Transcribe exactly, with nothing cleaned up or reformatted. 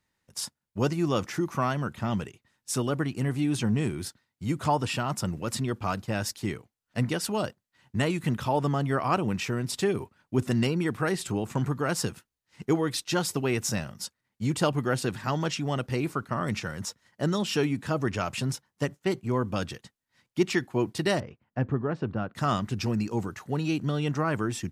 Whether you love true crime or comedy, celebrity interviews or news, you call the shots on what's in your podcast queue. And guess what? Now you can call them on your auto insurance too with the Name Your Price tool from Progressive. It works just the way it sounds. You tell Progressive how much you want to pay for car insurance, and they'll show you coverage options that fit your budget. Get your quote today at Progressive dot com to join the over twenty-eight million drivers who